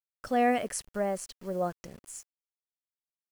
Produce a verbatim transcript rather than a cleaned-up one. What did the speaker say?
Clara expressed reluctance.